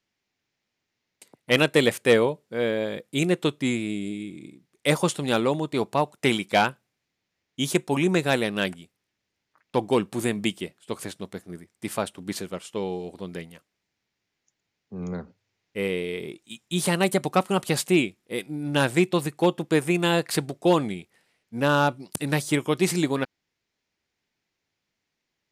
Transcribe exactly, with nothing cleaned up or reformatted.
Ένα τελευταίο ε, είναι το ότι έχω στο μυαλό μου ότι ο ΠΑΟΚ τελικά είχε πολύ μεγάλη ανάγκη τον γκολ που δεν μπήκε στο χθεσινό παιχνίδι, τη φάση του Μπίσεσβαρ στο ογδόντα εννιά. Ναι. Ε, είχε ανάγκη από κάποιον να πιαστεί, ε, να δει το δικό του παιδί να ξεμπουκώνει, να, να χειροκροτήσει λίγο, να